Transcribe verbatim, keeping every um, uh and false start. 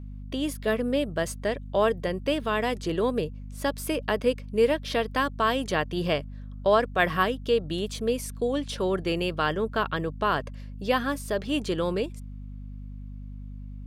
छत्तीसगढ़ में बस्तर और दंतेवाड़ा जिलों में सबसे अधिक निरक्षरता पाई जाती है और पढ़ाई के बीच में स्कूल छोड़ देने वालों का अनुपात यहाँ सभी जिलों में